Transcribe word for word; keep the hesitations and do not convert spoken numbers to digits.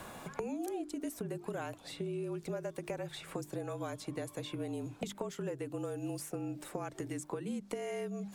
Aici e destul de curat și ultima dată chiar a și fost renovat și de asta și venim. Nici coșurile de gunoi nu sunt foarte dezgolite.